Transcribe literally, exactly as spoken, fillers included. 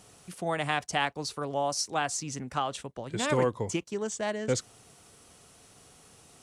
Four and a half tackles for loss last season in college football. You Historical. know how ridiculous that is? That's